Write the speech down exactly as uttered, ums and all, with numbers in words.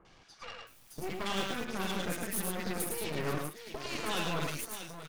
It's not going to